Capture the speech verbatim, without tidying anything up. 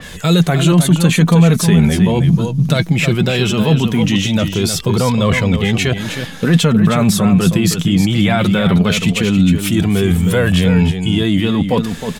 ale także ale o sukcesie także komercyjnych, bo, bo tak mi się tak wydaje, że w obu tych dziedzinach to jest ogromne osiągnięcie. Richard Branson, brytyjski miliarder, właściciel firmy Virgin i jej wielu pod